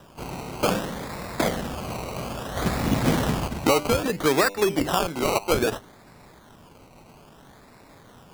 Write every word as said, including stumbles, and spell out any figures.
Located directly behind the office